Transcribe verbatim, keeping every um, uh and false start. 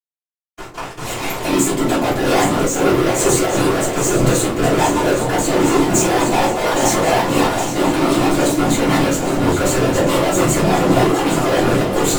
El Instituto Ecuatoriano de Seguridad Asociativas presentó su programa de educación financiera para la ciudadanía, incluidos los funcionarios públicos y dependientes del Señor del manejo de los recursos